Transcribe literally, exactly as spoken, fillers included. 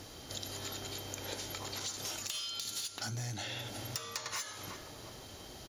And then